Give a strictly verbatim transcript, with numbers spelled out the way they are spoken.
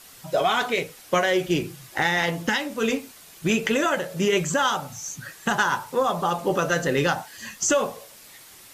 दबा के पढ़ाई की and thankfully we cleared the exams. वो अब आपको पता चलेगा। सो so,